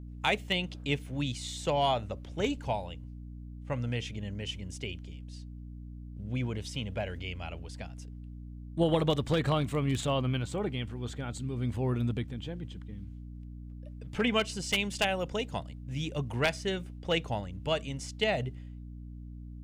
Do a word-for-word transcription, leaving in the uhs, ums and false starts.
I think if we saw the play calling from the Michigan and Michigan State games, we would have seen a better game out of Wisconsin. Well, what about the play calling from you saw in the Minnesota game for Wisconsin moving forward in the Big Ten Championship game? Pretty much the same style of play calling, the aggressive play calling, but instead